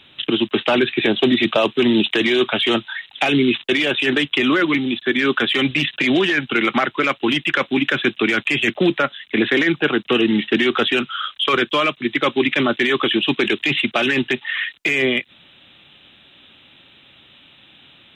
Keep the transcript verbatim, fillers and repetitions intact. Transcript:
presupuestales que se han solicitado por el Ministerio de Educación al Ministerio de Hacienda y que luego el Ministerio de Educación distribuye dentro del marco de la política pública sectorial que ejecuta el excelente rector del Ministerio de Educación, sobre toda la política pública en materia de educación superior principalmente, eh,